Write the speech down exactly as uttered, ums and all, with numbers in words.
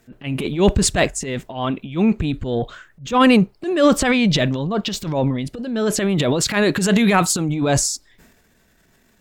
and get your perspective on young people joining the military in general, not just the Royal Marines, but the military in general. It's kind of because I do have some U S